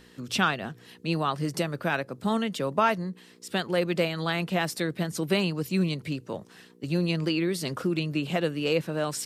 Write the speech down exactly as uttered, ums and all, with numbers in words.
China. Meanwhile, his Democratic opponent, Joe Biden, spent Labor Day in Lancaster, Pennsylvania with union people. The union leaders, including the head of the A F L